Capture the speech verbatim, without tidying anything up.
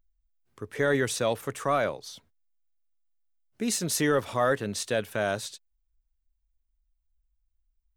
Prepare yourself for trials. Be sincere of heart and steadfast.